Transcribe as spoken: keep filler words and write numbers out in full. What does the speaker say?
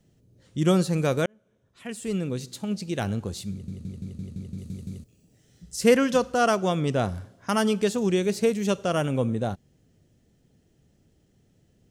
이런 생각을 할 수 있는 것이 청직이라는 것입니다. 세를 줬다라고 합니다. 하나님께서 우리에게 세 주셨다라는 겁니다.